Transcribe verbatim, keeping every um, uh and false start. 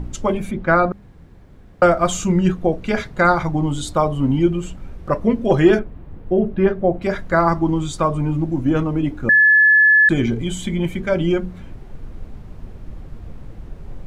desqualificada para assumir qualquer cargo nos Estados Unidos, para concorrer ou ter qualquer cargo nos Estados Unidos no governo americano. Ou seja, isso significaria